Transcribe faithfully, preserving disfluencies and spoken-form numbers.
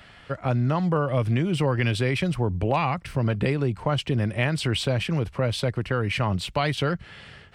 A number of news organizations were blocked from a daily question and answer session with Press Secretary Sean Spicer.